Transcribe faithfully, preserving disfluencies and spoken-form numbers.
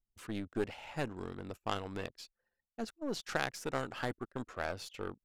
for you good headroom in the final mix, as well as tracks that aren't hyper-compressed or